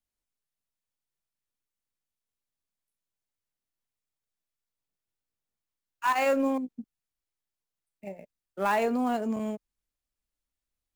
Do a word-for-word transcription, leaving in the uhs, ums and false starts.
Lá eu não, é, lá eu não, eu não